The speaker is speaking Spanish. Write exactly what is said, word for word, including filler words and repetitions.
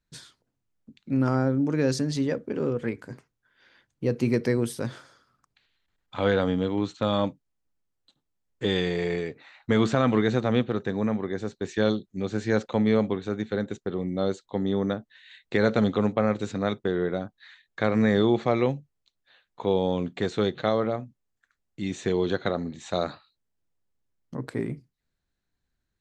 Una hamburguesa sencilla, pero rica. ¿Y a ti qué te gusta? A ver, a mí me gusta, eh, me gusta la hamburguesa también, pero tengo una hamburguesa especial. No sé si has comido hamburguesas diferentes, pero una vez comí una que era también con un pan artesanal, pero era carne de búfalo con queso de cabra y cebolla caramelizada. Ok.